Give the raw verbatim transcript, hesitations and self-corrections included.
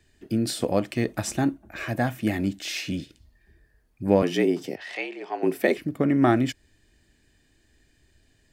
این سوال که اصلا هدف یعنی چی؟ واژه‌ای که خیلی همون فکر میکنیم معنیش